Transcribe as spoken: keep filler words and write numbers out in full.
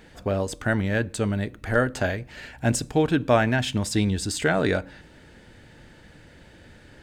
Wales Premier Dominic Perrottet and supported by National Seniors Australia,